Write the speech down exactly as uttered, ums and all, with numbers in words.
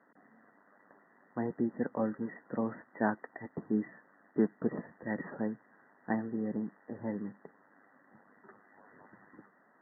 My teacher always throws chalk at his pupils, that's why I am wearing a helmet.